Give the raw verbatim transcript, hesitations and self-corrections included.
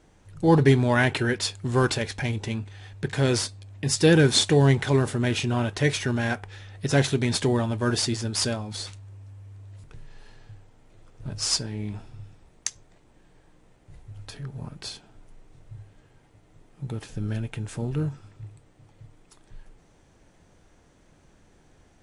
or to be more accurate, vertex painting, because instead of storing color information on a texture map, it's actually being stored on the vertices themselves. Let's see. I'll tell you what. I'll go to the mannequin folder.